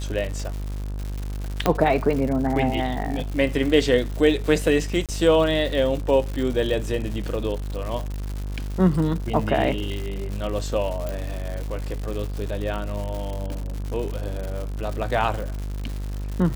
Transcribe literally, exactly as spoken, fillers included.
consulenza. Ok, quindi non è... Quindi, m- mentre invece que- questa descrizione è un po' più delle aziende di prodotto, no? Mm-hmm, quindi, okay. Non lo so, eh, qualche prodotto italiano, oh, eh, BlaBlaCar, mm.